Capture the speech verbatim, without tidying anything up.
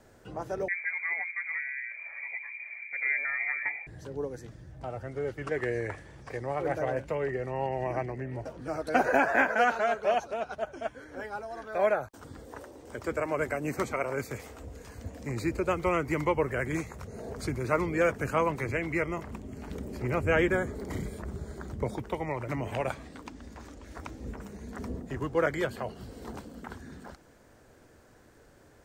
Hacerlo. Seguro que sí. A la gente decirle que, que no haga caso a esto y que no hagan lo mismo. No, que no, venga, luego lo veo. Ahora, este tramo de Cañizo se agradece. Insisto tanto en el tiempo porque aquí, si te sale un día despejado, aunque sea invierno, si no hace aire, pues justo como lo tenemos ahora. Y voy por aquí asado.